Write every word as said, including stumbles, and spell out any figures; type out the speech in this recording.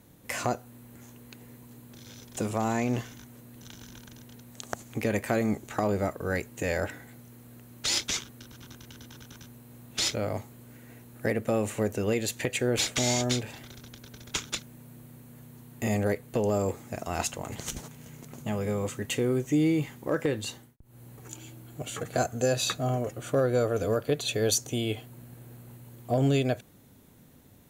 cut the vine. Get a cutting probably about right there. So, right above where the latest picture is formed, and right below that last one. Now we'll go over to the orchids. I forgot this. Uh, before we go over the orchids, here's the only